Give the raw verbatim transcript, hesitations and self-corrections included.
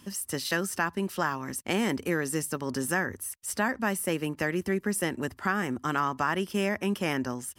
to show-stopping flowers and irresistible desserts. Start by saving thirty-three percent with Prime on all body care and candles.